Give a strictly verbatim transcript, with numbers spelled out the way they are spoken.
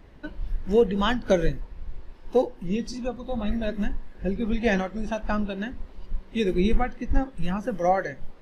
वो डिमांड कर रहे हैं। तो ये चीज़ भी आपको तो माइंड में रखना है, हल्के फुल्के एनाटॉमी के साथ काम करना है। ये देखो ये पार्ट कितना यहाँ से ब्रॉड है,